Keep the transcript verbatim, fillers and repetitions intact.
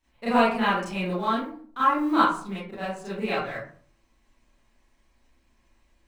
If I cannot attain the one, I must make the best of the other.